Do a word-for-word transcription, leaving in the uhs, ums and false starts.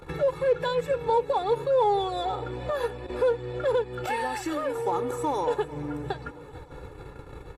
都还当什么皇后啊？只要身为皇后，